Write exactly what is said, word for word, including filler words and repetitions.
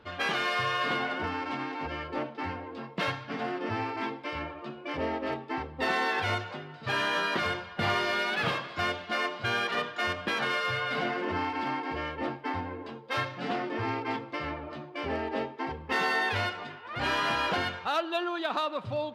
Hallelujah, how the folk